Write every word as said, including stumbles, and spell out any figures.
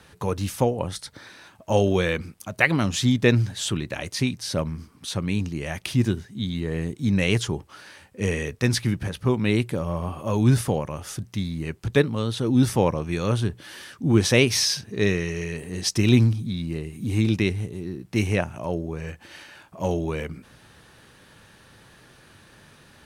går de forrest. Og, øh, og der kan man jo sige, at den solidaritet, som, som egentlig er kittet i, øh, i NATO, øh, den skal vi passe på med ikke at, at udfordre, fordi øh, på den måde så udfordrer vi også U S A's øh, stilling i, øh, i hele det, øh, det her. Og, øh, og øh,